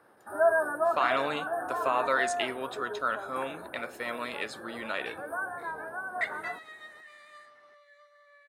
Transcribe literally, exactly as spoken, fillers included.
Finally, the father is able to return home and the family is reunited.